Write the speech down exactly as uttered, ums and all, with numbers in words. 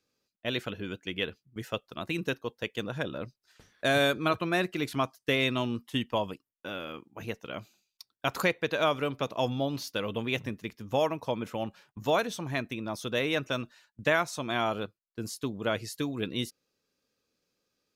Eller ifall huvudet ligger vid fötterna. Det är inte ett gott tecken det heller. Eh, men att de märker liksom att det är någon typ av, eh, vad heter det? Att skeppet är överrumplat av monster och de vet inte riktigt var de kommer ifrån. Vad är det som har hänt innan? Så det är egentligen det som är den stora historien i